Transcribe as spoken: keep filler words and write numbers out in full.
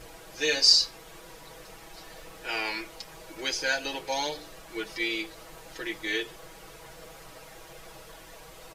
this um, with that little ball would be pretty good.